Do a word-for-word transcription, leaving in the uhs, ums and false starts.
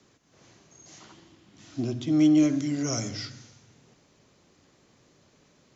Да ты меня обижаешь.